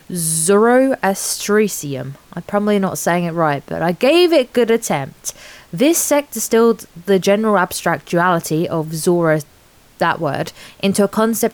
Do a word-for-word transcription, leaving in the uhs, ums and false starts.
Zoroastrianum. I'm probably not saying it right, but I gave it a good attempt. This sect distilled the general abstract duality of Zoro, that word, into a concept